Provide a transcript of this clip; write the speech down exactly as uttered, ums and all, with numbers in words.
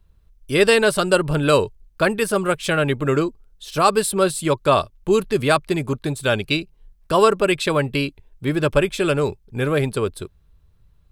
ఏదైనా సందర్భంలో, కంటి సంరక్షణ నిపుణుడు స్ట్రాబిస్మస్ యొక్క పూర్తి వ్యాప్తిని గుర్తించడానికి కవర్ పరీక్ష వంటి వివిధ పరీక్షలను నిర్వహించవచ్చు.